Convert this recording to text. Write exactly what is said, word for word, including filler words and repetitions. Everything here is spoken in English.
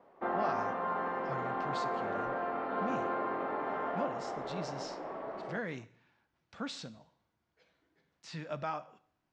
Why are you persecuting me? Notice that Jesus is very personal to about